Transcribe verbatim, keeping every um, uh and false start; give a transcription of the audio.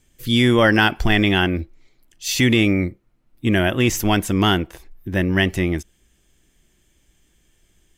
If you are not planning on shooting, you know, at least once a month, then renting is